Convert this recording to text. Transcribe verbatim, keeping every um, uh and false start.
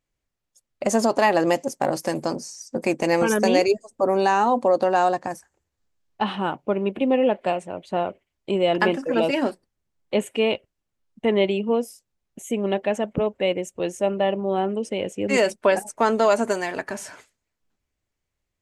Esa es otra de las metas para usted entonces. Ok, tenemos Para tener mí, hijos por un lado, por otro lado la casa. ajá, por mí primero la casa, o sea, Antes que idealmente. los Las, hijos. es que tener hijos sin una casa propia y después andar mudándose y así es Y muy después, complicado. ¿cuándo vas a tener la casa?